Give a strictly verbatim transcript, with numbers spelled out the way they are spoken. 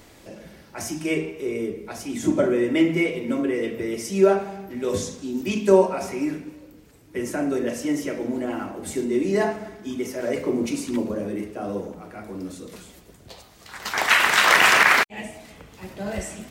Así que, eh, así súper brevemente, en nombre de PEDESIVA, los invito a seguir pensando en la ciencia como una opción de vida y les agradezco muchísimo por haber estado acá con nosotros. Gracias a todos.